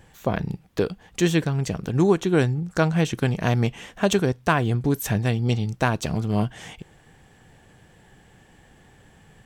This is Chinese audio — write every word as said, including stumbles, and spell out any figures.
反的，就是刚刚讲的，如果这个人刚开始跟你暧昧，他就可以大言不惭在你面前大讲什么